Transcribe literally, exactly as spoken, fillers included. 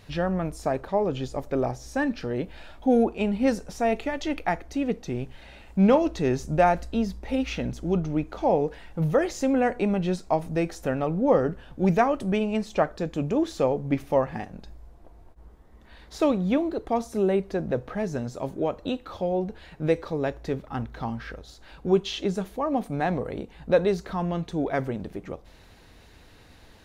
German psychologist of the last century, who in his psychiatric activity noticed that his patients would recall very similar images of the external world without being instructed to do so beforehand. So Jung postulated the presence of what he called the collective unconscious, which is a form of memory that is common to every individual.